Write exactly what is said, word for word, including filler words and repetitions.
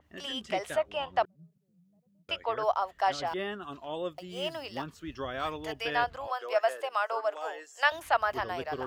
ಇಲ್ಲಿ ಕೆಲಸಕ್ಕೆ ಅಂತ ಕೊಡೋ ಅವಕಾಶ ಏನು ಇಲ್ಲ. ಏನಾದ್ರೂ ಒಂದ್ ವ್ಯವಸ್ಥೆ ಮಾಡೋವರೆಗೂ ನಂಗ್ ಸಮಾಧಾನ ಇರಲ್ಲ.